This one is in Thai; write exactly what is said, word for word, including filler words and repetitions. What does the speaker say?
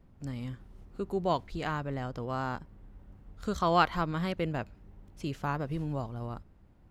ไหนอะคือกูบอก พี อาร์ ไปแล้วแต่ว่าคือเขาอะทำมาให้เป็นแบบสีฟ้าแบบที่มึงบอกแล้วอะ